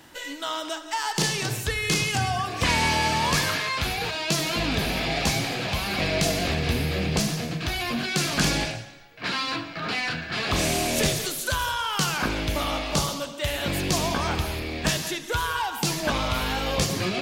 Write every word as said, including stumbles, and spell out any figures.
On the edge of your seat, oh yeah. She's the star up on the dance floor, and she drives